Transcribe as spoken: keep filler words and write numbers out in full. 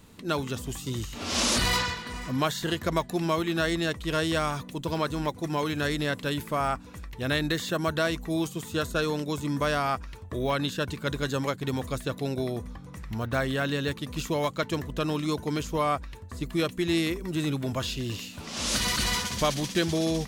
na ujasusi. Mashirika makumi mawili na ine ya kiraia kutoka majimbo makumi mawili na ine ya taifa yanaendesha madai kuhusu siasa ya uongozi mbaya wa nishati katika Jamhuri ya Kidemokrasia ya Kongo. Madai yale yalihakikishwa wakati wa mkutano uliokomeshwa siku ya pili mjini Lubumbashi. Pa Butembo,